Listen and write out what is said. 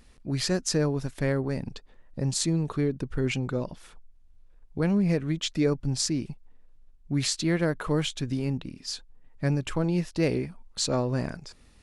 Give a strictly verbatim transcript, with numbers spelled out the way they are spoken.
We set sail with a fair wind, and soon cleared the Persian Gulf. When we had reached the open sea, we steered our course to the Indies, and the twentieth day saw land.